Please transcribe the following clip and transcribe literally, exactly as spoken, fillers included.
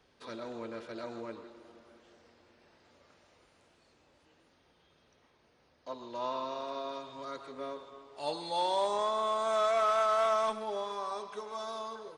فالأول فالأول الله أكبر الله أكبر.